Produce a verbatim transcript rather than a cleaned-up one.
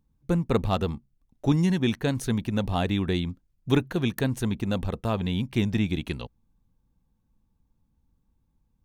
പ്പൻ പ്രഭാതം കുഞ്ഞിനെ വിൽക്കാൻ ശ്രമിക്കുന്ന ഭാര്യയുടെയും വൃക്ക വിൽക്കാൻ ശ്രമിക്കുന്ന ഭർത്താവിനെയും കേന്ദ്രീകരിക്കുന്നു